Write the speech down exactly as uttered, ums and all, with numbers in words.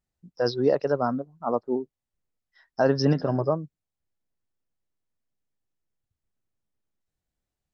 تزويقة كده بعملها على طول. عارف زينة رمضان؟